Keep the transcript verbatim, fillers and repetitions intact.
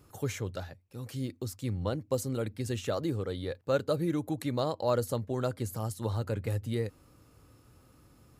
خوش ہوتا ہے کیونکہ اس کی من پسند لڑکی سے شادی ہو رہی ہے۔ پر تبھی روکو کی ماں اور سمپورنا کی ساس وہاں کر کہتی ہے